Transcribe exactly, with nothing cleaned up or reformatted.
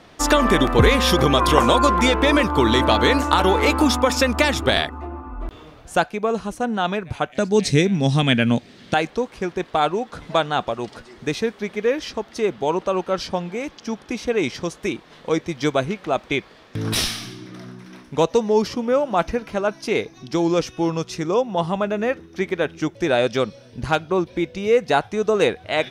ডিসকাউন্টের উপরে শুধুমাত্র নগদ দিয়ে পেমেন্ট করলেই পাবেন আরো একুশ পার্সেন্ট ক্যাশব্যাক। সাকিব আল হাসান নামের ভাট্টা বোঝে মোহামেডানও, তাই তো খেলতে পারুক বা না পারুক, দেশের ক্রিকেটের সবচেয়ে বড় তারকার সঙ্গে চুক্তি সেরেই স্বস্তি ঐতিহ্যবাহী ক্লাবটির। গত মৌসুমেও মাঠের খেলার চেয়ে জৌলসপূর্ণ ছিল মোহামেডানের ক্রিকেটার চুক্তির আয়োজন। ঢাকঢোল পিটিয়ে জাতীয় দলের এক